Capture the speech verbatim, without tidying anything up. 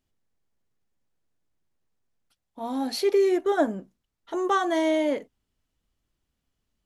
아, 시립은 한 반에